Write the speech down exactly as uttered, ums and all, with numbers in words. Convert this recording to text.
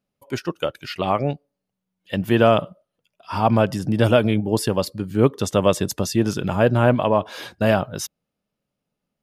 VfB Stuttgart geschlagen. Entweder haben halt diese Niederlagen gegen Borussia was bewirkt, dass da was jetzt passiert ist in Heidenheim, aber naja, es